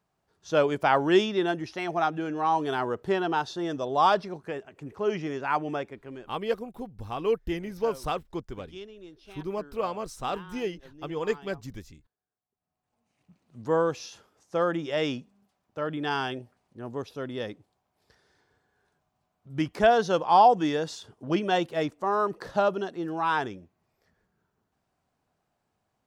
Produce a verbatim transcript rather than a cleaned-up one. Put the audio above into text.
So if I read and understand what I'm doing wrong and I repent of my sin, the logical co- conclusion is I will make a commitment. আমি এখন খুব ভালো tennis ball serve করতে পারি। শুধুমাত্র আমার serve দিয়েই আমি অনেক ম্যাচ জিতেছি। Verse thirty-eight, thirty-nine, you know, verse thirty-eight. Because of all this, we make a firm covenant in writing.